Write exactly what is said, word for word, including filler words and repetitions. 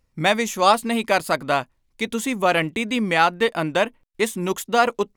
ਮੈਂ ਵਿਸ਼ਵਾਸ ਨਹੀਂ ਕਰ ਸਕਦਾ ਕਿ ਤੁਸੀਂ ਵਾਰੰਟੀ ਦੀ ਮਿਆਦ ਦੇ ਅੰਦਰ ਇਸ ਨੁਕਸਦਾਰ ਉਤ